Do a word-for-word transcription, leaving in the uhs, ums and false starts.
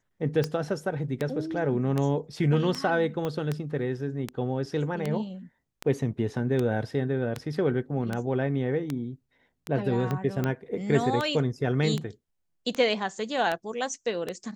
Entonces, todas esas tarjeticas, pues claro, uno Uy, no, si uno no sabe claro. cómo son los intereses ni cómo es el manejo, Sí, pues empieza a endeudarse y a endeudarse y se vuelve como una es bola de nieve y las deudas empiezan claro. a eh, crecer No, y, y, exponencialmente. y te dejaste llevar por las peores